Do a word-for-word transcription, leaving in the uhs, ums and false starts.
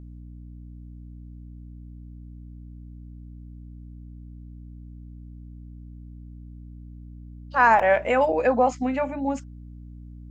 Cara, eu, eu gosto muito de ouvir música